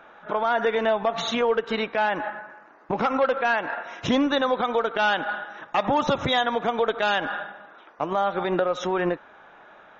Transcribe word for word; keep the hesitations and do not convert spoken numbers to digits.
പ്രവാചകന് വഹ്ശിയോട് ചിരിക്കാൻ മുഖം കൊടുക്കാൻ, ഹിന്ദിന് മുഖം കൊടുക്കാൻ, അബൂ സുഫിയാന് മുഖം കൊടുക്കാൻ അള്ളാഹുവിന്റെ റസൂലിന്